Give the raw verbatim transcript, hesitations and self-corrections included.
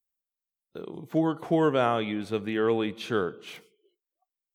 four core values of the early church.